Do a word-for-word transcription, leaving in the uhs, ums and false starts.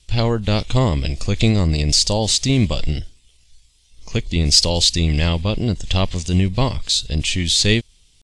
powered dot com and clicking on the Install Steam button. Click the Install Steam Now button at the top of the new box and choose Save